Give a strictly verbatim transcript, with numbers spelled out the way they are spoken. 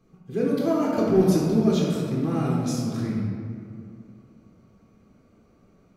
ונותרה רק הפרוצדורה של חתימה על מסמכים.